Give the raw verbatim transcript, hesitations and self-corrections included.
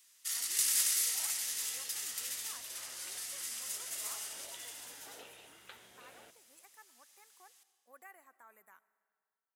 ᱚᱰᱟᱨᱮ ᱦᱟᱛᱟᱣ ᱞᱮᱫᱟ।